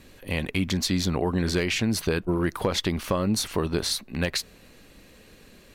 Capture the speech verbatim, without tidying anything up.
and agencies and organizations that were requesting funds for this next